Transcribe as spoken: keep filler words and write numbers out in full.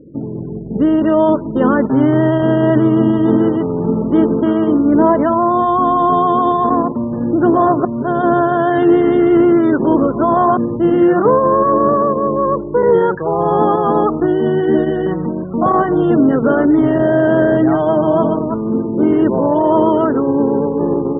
Березки одели детей наряд, глаза их глаза и прекрасны, они мне заменят и боль.